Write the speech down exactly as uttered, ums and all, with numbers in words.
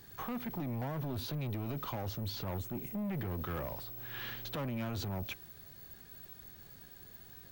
perfectly marvelous singing duo that calls themselves the Indigo Girls, starting out as an alternative